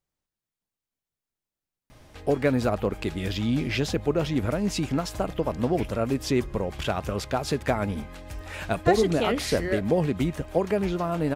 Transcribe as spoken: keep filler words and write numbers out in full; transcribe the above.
Organizátorky věří, že se podaří v Hranicích nastartovat novou tradici pro přátelská setkání. Podobné akce by mohly být organizovány